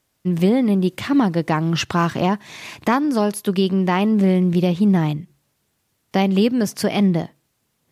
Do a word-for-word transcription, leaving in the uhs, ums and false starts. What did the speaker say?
Willen in die Kammer gegangen, sprach er, dann sollst du gegen deinen Willen wieder hinein. Dein Leben ist zu Ende.